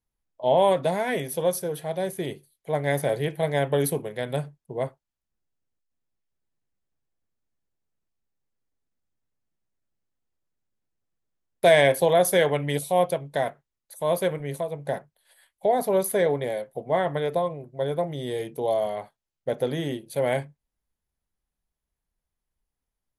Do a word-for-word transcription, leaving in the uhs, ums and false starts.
อ๋อได้โซลาร์เซลล์ชาร์จได้สิพลังงานแสงอาทิตย์พลังงานบริสุทธิ์เหมือนกันนะถูกปะแต่โซลาร์เซลล์มันมีข้อจำกัดโซลาร์เซลล์มันมีข้อจำกัดเพราะว่าโซลาร์เซลล์เนี่ยผมว่ามันจะต้องมันจะต้องมีไอ้ตัวแบตเตอรี่ใช่ไหม